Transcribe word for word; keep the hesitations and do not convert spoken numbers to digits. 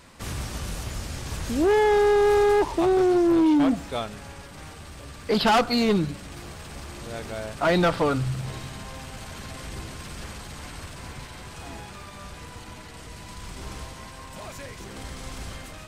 Juhu! Ach, Shotgun. Ich hab ihn! Ja, geil. Einen davon.